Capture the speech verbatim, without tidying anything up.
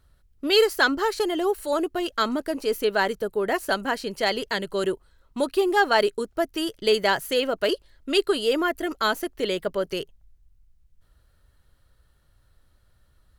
మీరు సంభాషణలో ఫోనుపై అమ్మకం చేసే వారితో కూడా సంభాషించాలి అనుకోరు, ముఖ్యంగా వారి ఉత్పత్తి లేదా సేవపై మీకు ఏమాత్రం ఆసక్తి లేకపోతే.